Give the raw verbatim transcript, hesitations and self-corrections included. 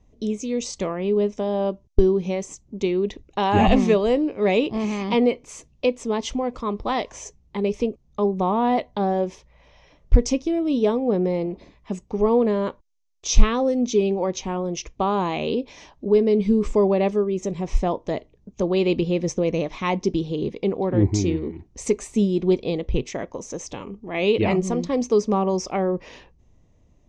easier story with a boo hiss dude uh yeah. villain, right? Mm-hmm. And it's it's much more complex. And I think a lot of particularly young women have grown up challenging or challenged by women who, for whatever reason, have felt that the way they behave is the way they have had to behave in order mm-hmm. to succeed within a patriarchal system, right? Yeah. And sometimes those models are